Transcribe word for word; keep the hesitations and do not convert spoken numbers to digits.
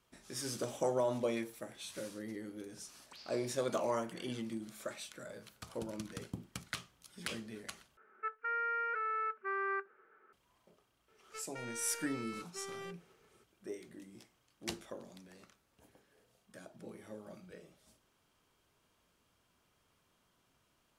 This is the Harambe flash drive right here. Look at this. I can sell with the R like an Asian dude. Flash drive. Harambe. He's right there. Someone is screaming outside. They agree with Harambe. That boy Harambe.